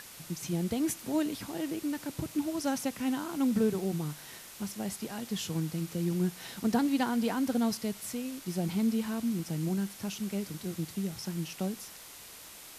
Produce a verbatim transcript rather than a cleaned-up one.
kommunizieren. Denkst wohl, ich heul wegen einer kaputten Hose, hast ja keine Ahnung, blöde Oma. Was weiß die Alte schon, denkt der Junge. Und dann wieder an die anderen aus der C, die sein Handy haben und sein Monatstaschengeld und irgendwie auch seinen Stolz.